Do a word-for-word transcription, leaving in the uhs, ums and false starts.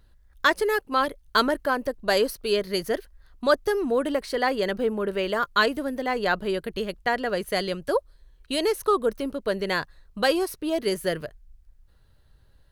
Achanakmar Amarkantak biosphere reserve మొత్తం మూడు లక్షల ఎనభై మూడు వేల ఐదు వందల యాభై ఒకటి హెక్టార్ల వైశాల్యంతో యునెస్కో గుర్తింపు పొందిన బయోస్పియర్ రిజర్వ్.